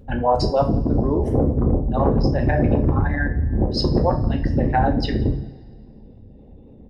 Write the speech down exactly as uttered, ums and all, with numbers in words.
And what's left of the roof, notice the heavy iron support links they had to